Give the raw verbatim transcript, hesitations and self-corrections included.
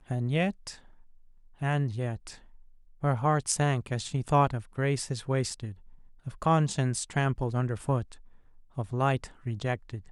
And yet, and yet, her heart sank as she thought of graces wasted, of conscience trampled underfoot, of light rejected.